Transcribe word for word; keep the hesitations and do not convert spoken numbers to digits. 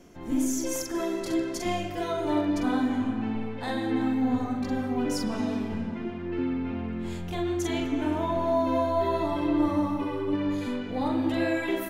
This is going to take a long time, and I wonder what's mine. Can't take no more. Wonder if